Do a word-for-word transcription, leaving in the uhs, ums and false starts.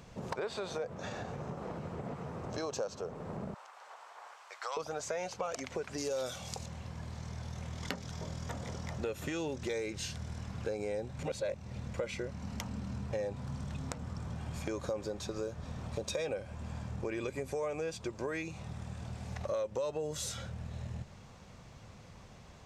This is a fuel tester. It goes in the same spot you put the uh, the fuel gauge thing in. Press that pressure, and fuel comes into the container. What are you looking for in this? Debris, uh, bubbles.